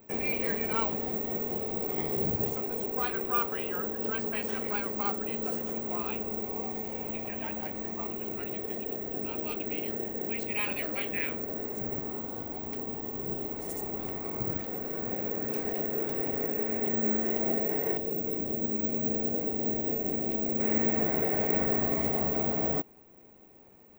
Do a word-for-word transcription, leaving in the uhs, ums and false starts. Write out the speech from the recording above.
Here, you know. This is, this is private property. You're, you're trespassing on private property. It's subject to a fine. I, I, you're probably just trying to get pictures, but you're not allowed to be here. Please get out of there right now.